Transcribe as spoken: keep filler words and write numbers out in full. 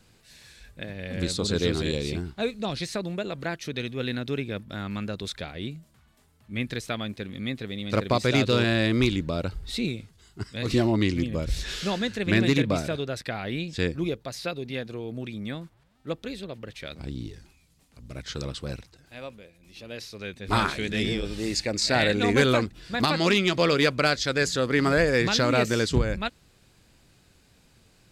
Eh, visto Serena se, ieri. Sì. Eh? No, c'è stato un bel abbraccio dei due allenatori che ha mandato Sky mentre stava inter- mentre veniva tra intervistato. Tra Paperito e Milibar. Sì. Lo chiamo Milibar. No, mentre veniva Mendilibar. intervistato da Sky, sì. Lui è passato dietro Mourinho, l'ho preso e l'ho abbracciato. Ahia. Abbraccio della suerte. Eh vabbè, dice adesso te, te ma faccio vedere io. Devi scansare eh, lì. No, ma, infatti, ma, ma infatti... Mourinho poi lo riabbraccia adesso prima di ci avrà è... delle sue. Ma...